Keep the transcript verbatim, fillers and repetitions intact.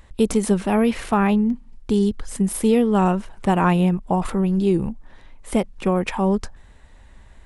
It is a very fine, deep, sincere love that I am offering you, said George Holt.